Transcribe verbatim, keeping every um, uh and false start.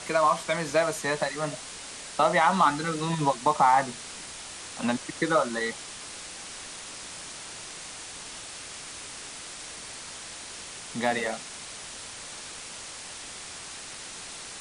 كده ما اعرفش تعمل ازاي، بس هي تقريبا. طب يا عم عندنا بدون مبكبكه عادي. انا نسيت كده ولا ايه؟ جاريه.